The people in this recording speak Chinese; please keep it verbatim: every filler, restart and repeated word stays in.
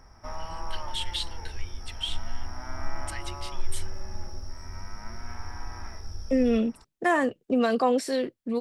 他随时都可以就是再进行一次。嗯，那你们公司如